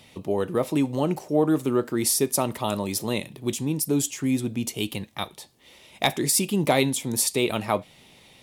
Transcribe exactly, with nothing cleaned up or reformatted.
the board, roughly one quarter of the rookery sits on Connolly's land, which means those trees would be taken out. After seeking guidance from the state on how